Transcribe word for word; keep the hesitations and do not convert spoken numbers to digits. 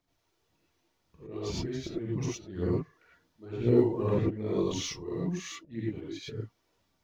L'hemisferi posterior vegeu el Regne dels sueus i Grècia.